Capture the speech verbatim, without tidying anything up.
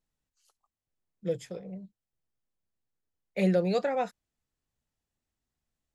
El ocho de enero. El domingo trabajo.